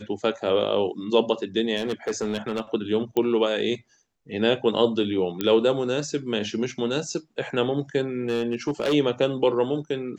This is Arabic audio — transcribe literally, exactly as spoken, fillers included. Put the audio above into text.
وفاكهة بقى ونظبط الدنيا يعني بحيث إن إحنا ناخد اليوم كله بقى إيه هناك ونقضي اليوم. لو ده مناسب ماشي، مش مناسب إحنا ممكن نشوف أي مكان بره ممكن